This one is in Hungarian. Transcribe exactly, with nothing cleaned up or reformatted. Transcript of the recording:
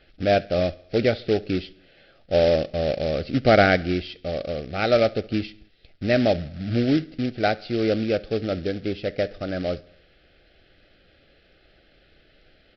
mert a fogyasztók is, a, a, az iparág is, a, a vállalatok is nem a múlt inflációja miatt hoznak döntéseket, hanem az